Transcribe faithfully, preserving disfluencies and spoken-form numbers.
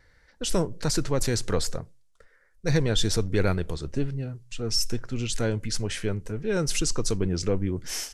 Zresztą ta sytuacja jest prosta. Nehemiasz jest odbierany pozytywnie przez tych, którzy czytają Pismo Święte, więc wszystko, co by nie zrobił,